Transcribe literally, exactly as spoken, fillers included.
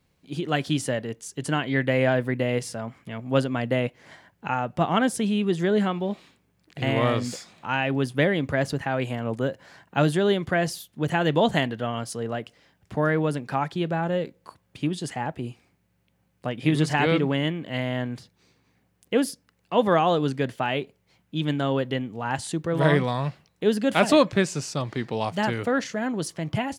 he, like he said, it's it's not your day every day, so you know, it wasn't my day. Uh, but honestly, he was really humble, he and was. I was very impressed with how he handled it. I was really impressed with how they both handled it, honestly. Like, Poirier wasn't cocky about it. He was just happy. Like, he was, was just happy good. to win, and it was, overall, it was a good fight, even though it didn't last super long. Very long. It was a good That's fight. That's what pisses some people off, that too. That first round was fantastic.